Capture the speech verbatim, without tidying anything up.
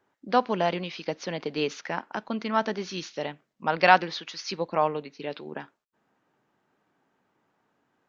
Dopo la riunificazione tedesca ha continuato ad esistere, malgrado il successivo crollo di tiratura.